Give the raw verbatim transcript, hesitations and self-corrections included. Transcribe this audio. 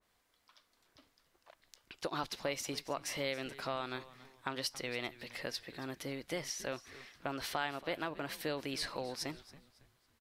Don't have to place these blocks here in the corner. I'm just doing it because we're going to do this. So we're on the final bit now. We're going to fill these holes in.